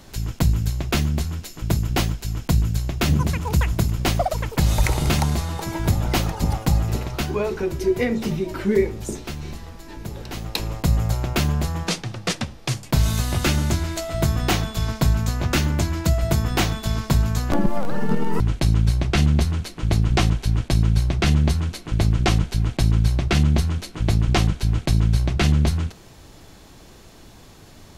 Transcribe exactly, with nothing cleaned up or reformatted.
Welcome to M T V Cribs.